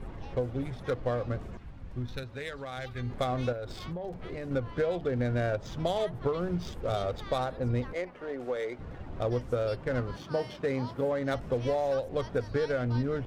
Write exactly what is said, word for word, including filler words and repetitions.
police department, who says they arrived and found uh, smoke in the building and a small burn uh, spot in the entryway uh, with the kind of smoke stains going up the wall. It looked a bit unusual.